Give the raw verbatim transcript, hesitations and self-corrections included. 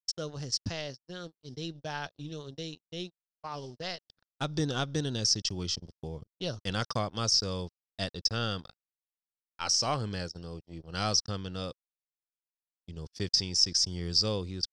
stuff has passed them, and they buy, you know, and they they follow that. I've been I've been in that situation before. Yeah, and I caught myself at the time. I saw him as an O G when I was coming up. You know, fifteen, sixteen years old. He was